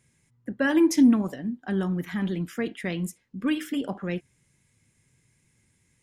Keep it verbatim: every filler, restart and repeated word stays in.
The Burlington Northern, along with handling freight trains, briefly operated.